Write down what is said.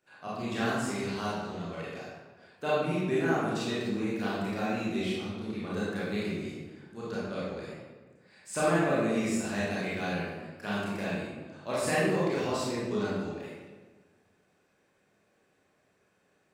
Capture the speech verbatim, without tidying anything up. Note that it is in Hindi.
अपनी जान से हाथ धोना पड़ेगा। तब भी बिना विचलित हुए क्रांतिकारी देशभक्तों की मदद करने के लिए वो तत्पर हो गए। समय पर मिली सहायता के कारण क्रांतिकारी और सैनिकों के हौसले बुलंद हो गए।